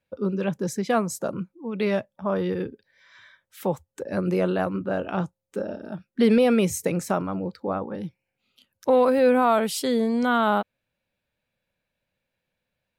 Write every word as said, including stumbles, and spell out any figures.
underrättelsetjänsten. Och det har ju fått en del länder att eh, bli mer misstänksamma mot Huawei. Och hur har Kina